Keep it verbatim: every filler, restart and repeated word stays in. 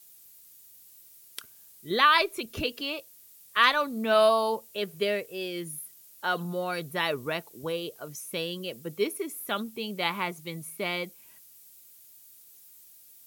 Lie to kick it. I don't know if there is a more direct way of saying it, but this is something that has been said